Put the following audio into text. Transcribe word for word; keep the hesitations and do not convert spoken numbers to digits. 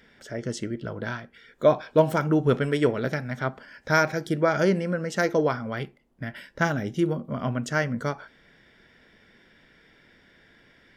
ใช้กับชีวิตเราได้ก็ลองฟังดูเผื่อเป็นประโยชน์แล้วกันนะครับถ้าถ้าคิดว่าเอ้ยนี้มันไม่ใช่ก็วางไว้นะถ้าไหนที่เอามันใช่มันก็